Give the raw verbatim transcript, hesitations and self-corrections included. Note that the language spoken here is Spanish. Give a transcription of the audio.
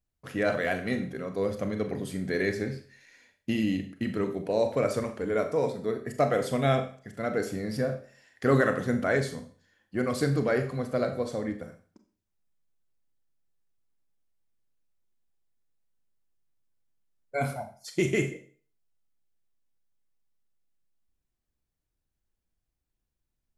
tecnología realmente, ¿no? Todos están viendo por sus intereses y, y preocupados por hacernos pelear a todos. Entonces, esta persona que está en la presidencia creo que representa eso. Yo no sé en tu país cómo está la cosa ahorita. Ajá, sí.